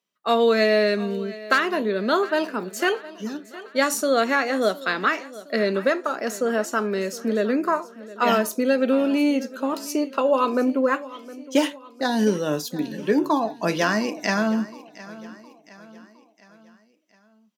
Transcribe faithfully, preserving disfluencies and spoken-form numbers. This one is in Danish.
Og øh, dig, der lytter med, velkommen til. Ja. Jeg sidder her, jeg hedder Freja Maj, øh, november. Jeg sidder her sammen med Smilla Lynggaard. Og ja. Smilla, vil du lige kort sige et par ord om, hvem du er? Ja, jeg hedder Smilla Lynggaard, og jeg er